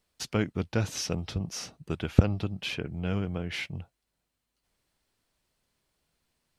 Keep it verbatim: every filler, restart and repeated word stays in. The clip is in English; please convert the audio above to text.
Spoke the death sentence, the defendant showed no emotion.